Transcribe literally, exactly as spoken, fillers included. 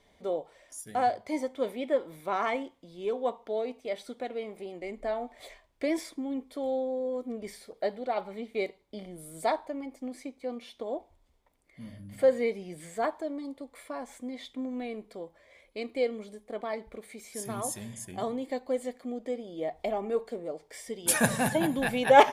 Uh, tens a tua vida, vai e eu apoio-te e és super bem-vinda. Então penso muito nisso, adorava viver exatamente no sítio onde estou, uhum. fazer exatamente o que faço neste momento em termos de trabalho profissional. Sim, sim, sim. A única coisa que mudaria era o meu cabelo, que seria sem dúvida